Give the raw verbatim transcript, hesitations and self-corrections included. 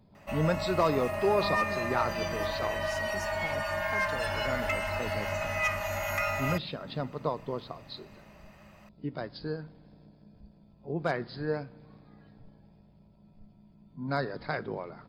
你们知道有多少只鸭子被烧死？我让你们猜猜看，你们想象不到多少只的，一百只、五百只，那也太多了。